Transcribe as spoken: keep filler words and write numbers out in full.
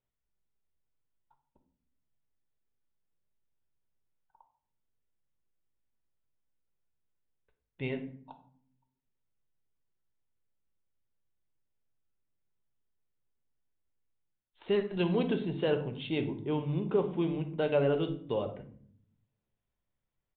Pe- Sendo muito sincero contigo, eu nunca fui muito da galera do Dota.